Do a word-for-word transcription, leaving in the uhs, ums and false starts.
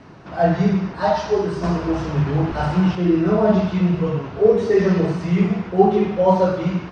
ali à disposição do consumidor, a fim de que ele não adquira um produto ou que seja nocivo ou que possa vir